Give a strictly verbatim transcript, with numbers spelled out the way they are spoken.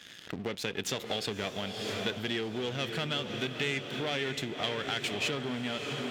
website itself also got one. That video will have come out the day prior to our actual show going out,